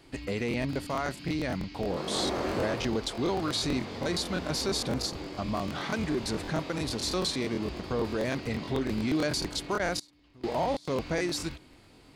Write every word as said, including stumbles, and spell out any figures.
The eight a m to five p m course. Graduates will receive placement assistance among hundreds of companies associated with the program, including U S Express, who also pays the